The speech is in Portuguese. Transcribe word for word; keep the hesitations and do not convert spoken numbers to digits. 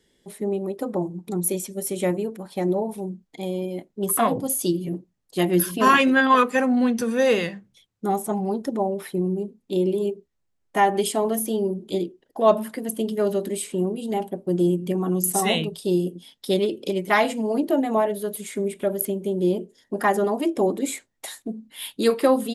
Um filme muito bom. Não sei se você já viu, porque é novo. É Missão Oh. Impossível. Já viu esse filme? Ai, não, eu quero muito ver. Nossa, muito bom o filme. Ele tá deixando assim. Ele... Óbvio que você tem que ver os outros filmes, né, pra poder ter uma noção do Sim. que, que ele, ele traz muito a memória dos outros filmes pra você entender. No caso, eu não vi todos. E o que eu vi,